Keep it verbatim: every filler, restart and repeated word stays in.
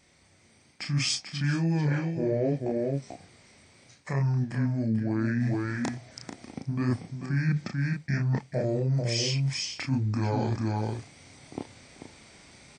To steal a hawk and give away the feet in alms to God.